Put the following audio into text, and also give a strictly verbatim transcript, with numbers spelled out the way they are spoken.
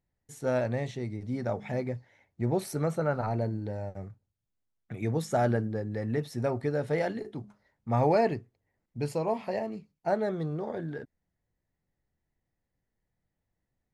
لسه ناشئ جديد او حاجه، يبص مثلا على ال يبص على ال- ال- اللبس ده وكده فيقلده. ما هو وارد. بصراحه يعني انا من نوع